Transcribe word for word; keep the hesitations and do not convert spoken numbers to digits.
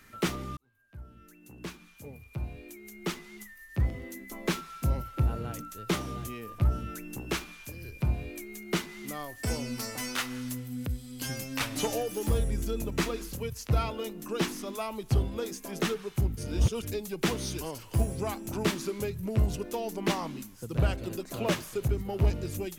I like this. I like yeah. This. Yeah. Now phone. To all the ladies in the place with style and grace, allow me to lace these lyrical dishes in your bushes. Uh. Who rock grooves and make moves with all the mommies. The, the back, back of the club, club. Sipping Moet is where you